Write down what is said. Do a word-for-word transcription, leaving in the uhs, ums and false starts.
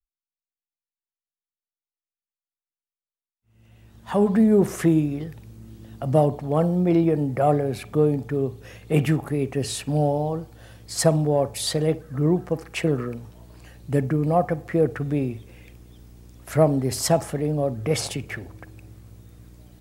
How do you feel about one million dollars going to educate a small, somewhat select group of children that do not appear to be from the suffering or destitute?